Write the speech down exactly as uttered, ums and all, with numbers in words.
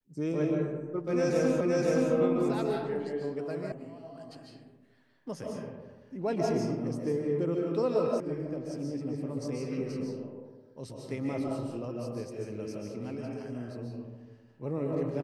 Sí, pero, pero eso, pero eso podemos usar, güey, pero pues como que también, no manches. No sé. Igual y sí, este, pero todo lo que se conecta al cine, si no fueron series o, o sus temas o sus plots de, este, de los originales, ay, no, son, bueno, el Capitán